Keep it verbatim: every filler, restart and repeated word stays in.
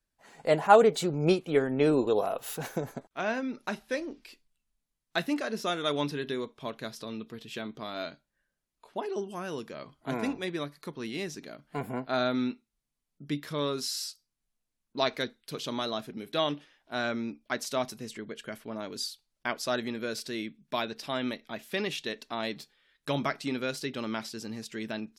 And how did you meet your new love? um, I think, I think I decided I wanted to do a podcast on the British Empire quite a while ago. Mm. I think maybe like a couple of years ago. Mm-hmm. Um, because, like I touched on, my life had moved on. Um, I'd started the history of witchcraft when I was outside of university. By the time I finished it, I'd gone back to university, done a master's in history, then